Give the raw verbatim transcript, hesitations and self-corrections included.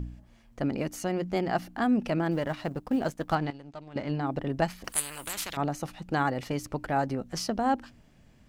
ثمانية وتسعين واثنين اف ام. كمان بنرحب بكل اصدقائنا اللي انضموا لنا عبر البث المباشر على صفحتنا على الفيسبوك راديو الشباب.